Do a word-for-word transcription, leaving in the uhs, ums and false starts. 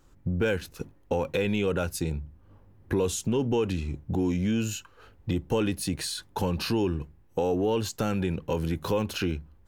birth or any other thing. Plus, nobody go use the politics, control, or world standing of the country